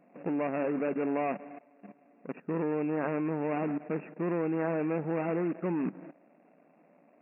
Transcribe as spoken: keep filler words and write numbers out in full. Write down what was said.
اتقوا الله عباد الله واشكروا نعمه واشكروا نعمه عليكم